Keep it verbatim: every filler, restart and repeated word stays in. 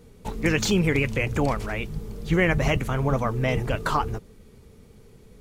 You're the team here to get Van Dorn, right? He ran up ahead to find one of our men who got caught in the...